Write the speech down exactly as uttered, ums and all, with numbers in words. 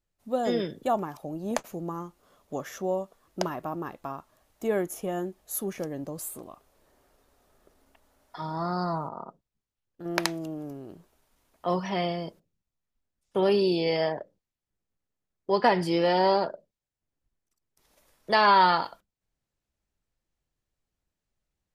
问要买红衣服吗？我说买吧买吧。第二天宿舍人都死了。啊，嗯 OK，所以我感觉那